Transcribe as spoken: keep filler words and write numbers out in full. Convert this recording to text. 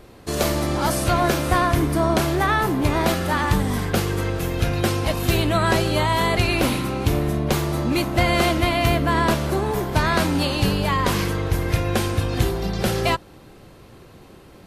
Ho soltanto la mia età e fino a ieri mi teneva compagnia.